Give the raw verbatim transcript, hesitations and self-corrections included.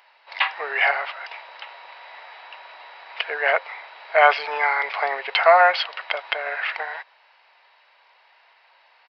There we have it. Okay, we got Azzy Neon playing the guitar, so I'll put that there for now.